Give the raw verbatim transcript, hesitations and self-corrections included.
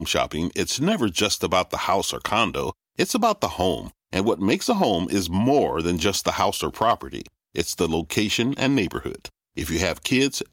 shopping, it's never just about the house or condo. It's about the home. And what makes a home is more than just the house or property. It's the location and neighborhood. If you have kids,